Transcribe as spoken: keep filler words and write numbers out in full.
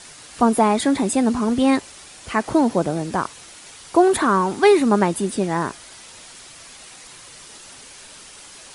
放在生产线的旁边。他困惑地问道：“工厂为什么买机器人？”